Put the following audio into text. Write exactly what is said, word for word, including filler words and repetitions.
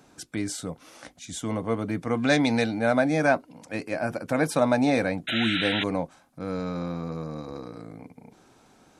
spesso ci sono proprio dei problemi nel, nella maniera, eh, attraverso la maniera in cui vengono eh,